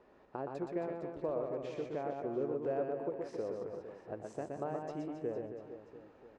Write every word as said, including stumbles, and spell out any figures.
I took out the plug and shook out the little dab of quicksilver and sent my teeth in.